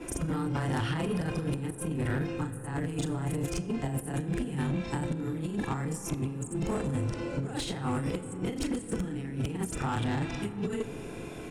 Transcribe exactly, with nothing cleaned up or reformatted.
put on by the Heidi Duckler Dance Theater on Saturday, July fifteenth at seven p.m. at the Marine Artist Studios in Portland. Rush Hour is an interdisciplinary dance project in which